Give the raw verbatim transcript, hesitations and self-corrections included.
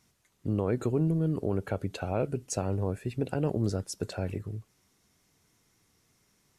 Neugründungen ohne Kapital bezahlen häufig mit einer Umsatzbeteiligung.